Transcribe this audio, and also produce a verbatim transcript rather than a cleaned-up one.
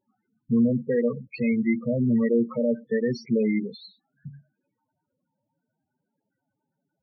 un entero que indica el número de caracteres leídos.